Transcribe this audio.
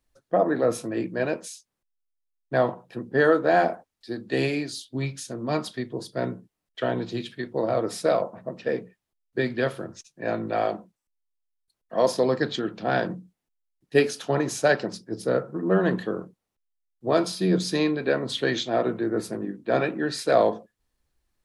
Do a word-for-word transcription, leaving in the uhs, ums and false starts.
probably less than eight minutes. Now, compare that to days, weeks, and months people spend trying to teach people how to sell. Okay, big difference. And uh, also look at your time. It takes twenty seconds. It's a learning curve. Once you have seen the demonstration how to do this and you've done it yourself,